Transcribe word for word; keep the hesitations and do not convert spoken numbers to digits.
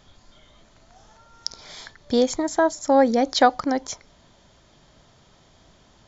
песня coco я чокнуть